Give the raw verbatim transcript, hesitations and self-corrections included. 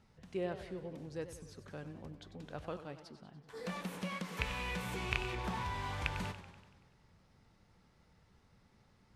der Führung umsetzen zu können und, und erfolgreich zu sein.